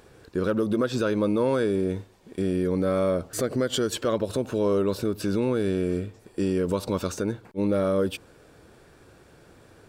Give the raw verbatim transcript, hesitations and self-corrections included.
Les vrais blocs de match, ils arrivent maintenant et, et on a cinq matchs super importants pour lancer notre saison et, et voir ce qu'on va faire cette année. On a